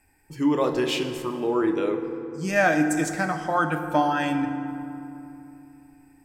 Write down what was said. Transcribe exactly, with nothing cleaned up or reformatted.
Who would audition for Laurie, though? Yeah, it's it's kind of hard to find